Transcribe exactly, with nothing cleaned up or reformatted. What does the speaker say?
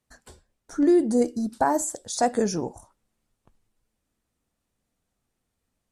Plus de y passent chaque jour.